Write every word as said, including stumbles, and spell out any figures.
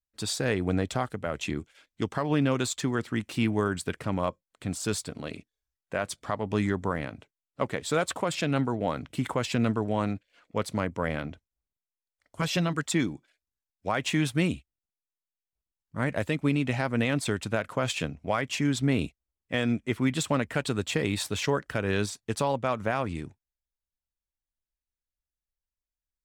to say when they talk about you. You'll probably notice two or three keywords that come up consistently. That's probably your brand. Okay, so that's question number one. Key question number one, what's my brand? Question number two, why choose me? Right? I think we need to have an answer to that question. Why choose me? And if we just want to cut to the chase, the shortcut is it's all about value.